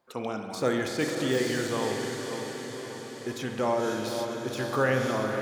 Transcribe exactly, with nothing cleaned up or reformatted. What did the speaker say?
to win one. So you're sixty-eight years old. It's your daughter's, it's your granddaughter.